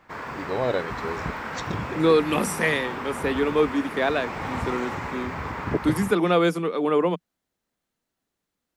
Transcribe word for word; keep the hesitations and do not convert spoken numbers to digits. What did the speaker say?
¿Y cómo habrán hecho eso? No, no sé, no sé, yo nomás vi y dije, ala, ¿tú hiciste alguna vez una, alguna broma?